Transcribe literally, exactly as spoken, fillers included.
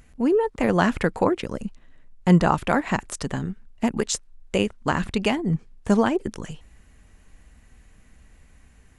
We met their laughter cordially, and doffed our hats to them, at which they laughed again, delightedly.